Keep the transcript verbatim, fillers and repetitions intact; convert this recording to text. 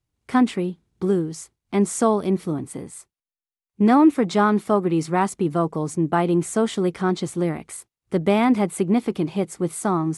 country, blues, and soul influences. Known for John Fogerty's raspy vocals and biting socially conscious lyrics, the band had significant hits with songs